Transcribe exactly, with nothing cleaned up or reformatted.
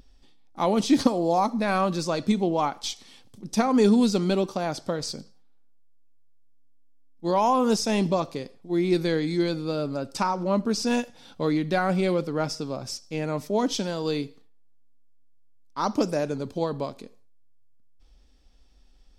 I want you to walk down just like people watch. Tell me who is a middle-class person. We're all in the same bucket. We're either you're the, the top one percent or you're down here with the rest of us. And unfortunately, I put that in the poor bucket.